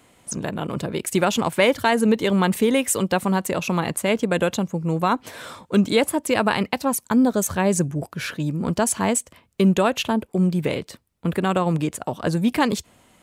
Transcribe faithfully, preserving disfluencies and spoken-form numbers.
Ländern unterwegs. Die war schon auf Weltreise mit ihrem Mann Felix und davon hat sie auch schon mal erzählt hier bei Deutschlandfunk Nova. Und jetzt hat sie aber ein etwas anderes Reisebuch geschrieben und das heißt In Deutschland um die Welt. Und genau darum geht's auch. Also wie kann ich